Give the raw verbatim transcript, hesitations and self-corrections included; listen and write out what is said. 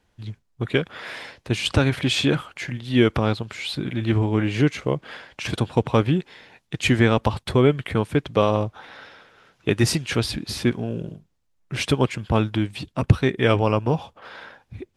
lis. Ok? T'as juste à réfléchir. Tu lis, euh, par exemple, je sais, les livres religieux, tu vois. Tu fais ton propre avis et tu verras par toi-même qu'en fait, bah, il y a des signes, tu vois. C'est, c'est- on... Justement, tu me parles de vie après et avant la mort.